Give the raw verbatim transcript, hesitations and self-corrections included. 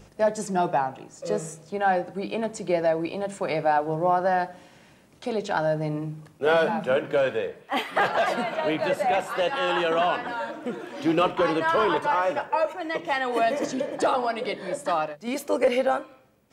There are just no boundaries. Just, you know, we're in it together, we're in it forever. We'll rather kill each other than... No, don't go there. We discussed that earlier on. Do not go to the toilet either. Open that can of worms that you don't want to get me started. Do you still get hit on?